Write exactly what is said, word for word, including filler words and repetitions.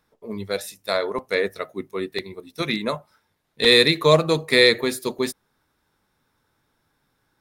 università europee, tra cui il Politecnico di Torino. E ricordo che questo, questo